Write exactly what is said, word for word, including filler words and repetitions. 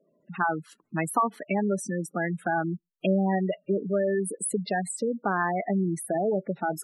have myself and listeners learn from. And it was suggested by Anissa with the Fabs